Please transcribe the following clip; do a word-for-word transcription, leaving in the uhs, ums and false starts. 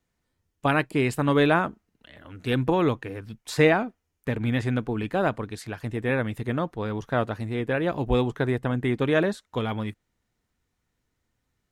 para que esta novela, en un tiempo, lo que sea, termine siendo publicada, porque si la agencia literaria me dice que no, puedo buscar a otra agencia literaria o puedo buscar directamente editoriales con la modificación.